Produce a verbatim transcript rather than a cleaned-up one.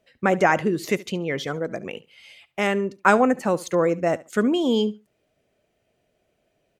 my dad, who's fifteen years younger than me. And I want to tell a story that for me,